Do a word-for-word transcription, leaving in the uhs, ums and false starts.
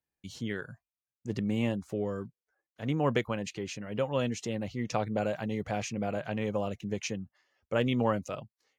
hear the demand for, I need more Bitcoin education, or I don't really understand. I hear you talking about it. I know you're passionate about it. I know you have a lot of conviction, but I need more info.